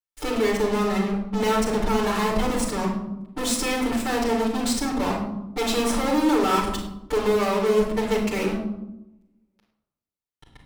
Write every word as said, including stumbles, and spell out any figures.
Figure of the woman, mounted upon the high pedestal, which stands in front of a huge temple, and she is holding aloft the laurel wreath of victory.